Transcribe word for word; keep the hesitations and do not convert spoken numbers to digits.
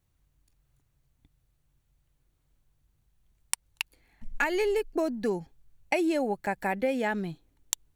Alilikpo do eye wòkaka ɖe yame.